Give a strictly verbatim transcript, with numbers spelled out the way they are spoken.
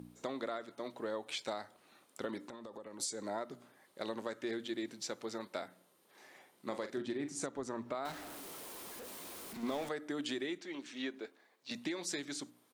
tão grave, tão cruel que está tramitando agora no Senado, ela não vai ter o direito de se aposentar. Não vai ter o direito de se aposentar, não vai ter o direito em vida de ter um serviço